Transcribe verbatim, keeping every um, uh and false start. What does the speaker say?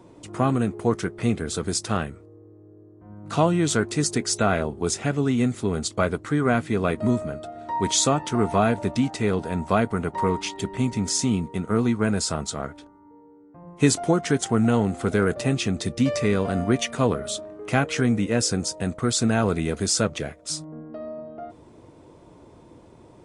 prominent portrait painters of his time. Collier's artistic style was heavily influenced by the Pre-Raphaelite movement, which sought to revive the detailed and vibrant approach to painting seen in early Renaissance art. His portraits were known for their attention to detail and rich colors, capturing the essence and personality of his subjects.